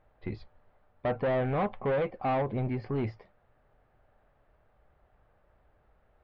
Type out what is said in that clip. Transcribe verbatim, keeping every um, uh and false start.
but they are not grayed out in this list.